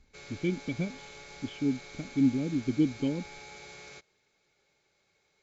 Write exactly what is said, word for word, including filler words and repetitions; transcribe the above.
I think perhaps assured Captain Blood is the good God.